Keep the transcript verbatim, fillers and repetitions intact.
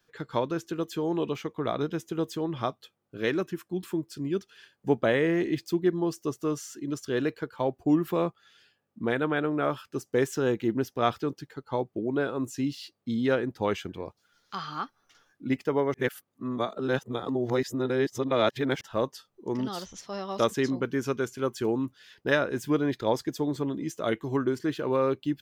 Kakaodestillation oder Schokoladedestillation hat relativ gut funktioniert, wobei ich zugeben muss, dass das industrielle Kakaopulver meiner Meinung nach das bessere Ergebnis brachte und die Kakaobohne an sich eher enttäuschend war. Aha. Liegt aber wahrscheinlich hat und genau, das ist vorher rausgezogen. Das eben bei dieser Destillation, naja, es wurde nicht rausgezogen, sondern ist alkohollöslich, aber gibt